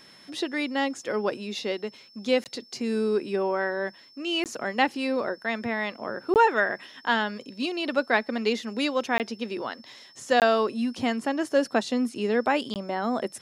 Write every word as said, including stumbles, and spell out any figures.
should read next, or what you should gift to your niece or nephew or grandparent or whoever. Um, if you need a book recommendation, we will try to give you one. So you can send us those questions either by email. It's